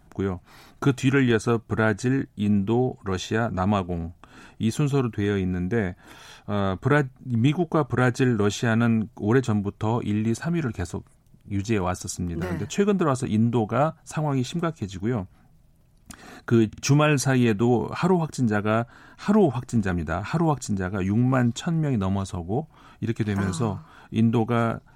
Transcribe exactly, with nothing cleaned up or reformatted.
고요. 그 뒤를 이어서 브라질, 인도, 러시아, 남아공 이 순서로 되어 있는데 어, 브라, 미국과 브라질, 러시아는 오래전부터 일, 이, 삼 위를 계속 유지해 왔었습니다. 그런데 네. 최근 들어와서 인도가 상황이 심각해지고요. 그 주말 사이에도 하루 확진자가 하루 확진자입니다. 하루 확진자가 육만 천 명이 넘어서고 이렇게 되면서 아. 인도가